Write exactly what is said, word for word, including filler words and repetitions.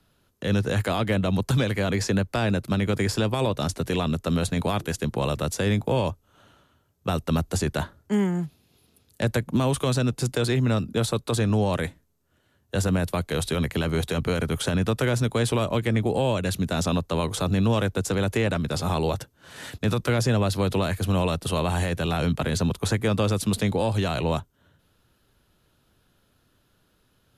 ei nyt ehkä agenda, mutta melkein ainakin sinne päin, että mä niin jotenkin sille valotan sitä tilannetta myös niin kuin artistin puolelta, että se ei niin kuin ole välttämättä sitä. Mm. Että mä uskon sen, että jos ihminen on, jos olet tosi nuori ja sä meet vaikka just jonnekin levyyhtiön pyöritykseen, niin totta kai se niin kuin ei sulla oikein niin kuin ole edes mitään sanottavaa, kun sä oot niin nuori, että et sä vielä tiedä, mitä sä haluat. Niin totta kai siinä vaiheessa voi tulla ehkä semmoinen olo, että sua vähän heitellään ympäriinsä, mutta kun sekin on toisaalta semmoista niin kuin ohjailua,